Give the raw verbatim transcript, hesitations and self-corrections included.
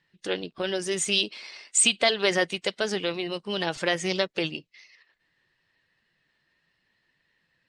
electrónico. No sé si, si tal vez a ti te pasó lo mismo con una frase de la peli.